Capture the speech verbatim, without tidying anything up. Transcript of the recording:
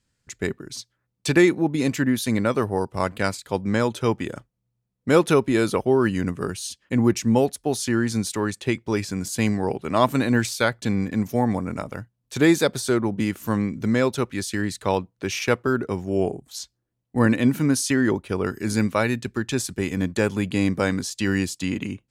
Papers. Today, we'll be introducing another horror podcast called Mailtopia. Mailtopia is a horror universe in which multiple series and stories take place in the same world and often intersect and inform one another. Today's episode will be from the Mailtopia series called The Shepherd of Wolves, where an infamous serial killer is invited to participate in a deadly game by a mysterious deity.